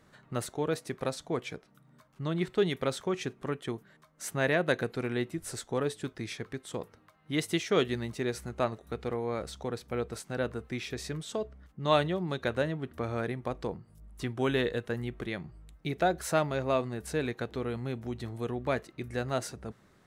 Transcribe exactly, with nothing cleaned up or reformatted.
на скорости проскочит. Но никто не проскочит против снаряда, который летит со скоростью тысяча пятьсот. Есть еще один интересный танк, у которого скорость полета снаряда тысяча семьсот, но о нем мы когда-нибудь поговорим потом. Тем более это не прем. Итак, самые главные цели, которые мы будем вырубать, и для нас это